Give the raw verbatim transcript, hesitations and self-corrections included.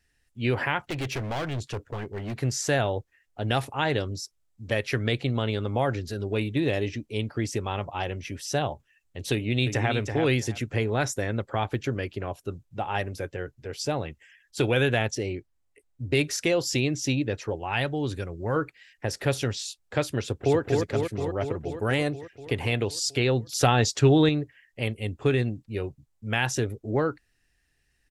you have to get your margins to a point where you can sell enough items that you're making money on the margins. And the way you do that is you increase the amount of items you sell. And so you need so to you have need employees to have, that you pay less than the profit you're making off the, the items that they're they're selling. So whether that's a big scale C N C that's reliable, is going to work, has customer customer support because it comes from a reputable brand, can handle scaled size tooling and and put in, you know, massive work.